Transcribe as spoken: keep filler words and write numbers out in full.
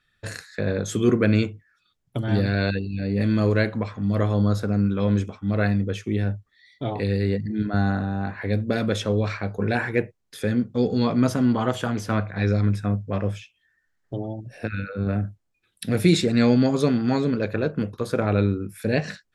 آه، صدور بانيه. تمام. يا يا يا اما وراك بحمرها مثلا، اللي هو مش بحمرها يعني بشويها. آه، اه. يا اما حاجات بقى بشوحها، كلها حاجات فاهم. أو- أو مثلا ما بعرفش اعمل سمك، عايز اعمل سمك ما بعرفش. تمام. آه، مفيش يعني، هو معظم معظم الاكلات مقتصرة على الفراخ.